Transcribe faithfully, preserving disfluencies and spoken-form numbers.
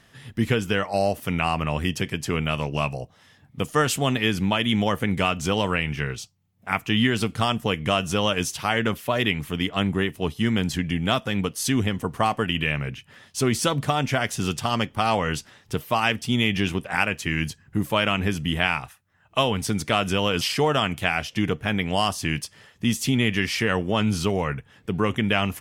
because they're all phenomenal. He took it to another level. The first one is Mighty Morphin Godzilla Rangers. After years of conflict, Godzilla is tired of fighting for the ungrateful humans who do nothing but sue him for property damage. So he subcontracts his atomic powers to five teenagers with attitudes who fight on his behalf. Oh, and since Godzilla is short on cash due to pending lawsuits, these teenagers share one Zord, the broken down